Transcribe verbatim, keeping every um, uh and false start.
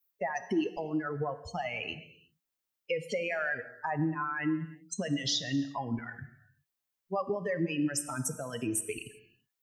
that the owner will play if they are a non-clinician owner? What will their main responsibilities be?